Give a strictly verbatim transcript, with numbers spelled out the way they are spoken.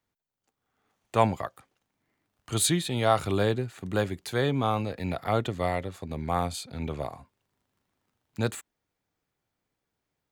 Damrak. Precies een jaar geleden verbleef ik twee maanden in de uiterwaarden van de Maas en de Waal. Net